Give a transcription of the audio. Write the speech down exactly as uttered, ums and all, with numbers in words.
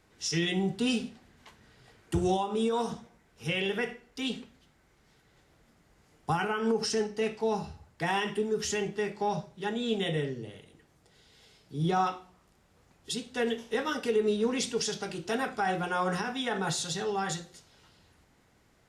Synti, tuomio, helvetti, parannuksen teko, kääntymyksen teko ja niin edelleen. Ja sitten evankeliumin julistuksestakin tänä päivänä on häviämässä sellaiset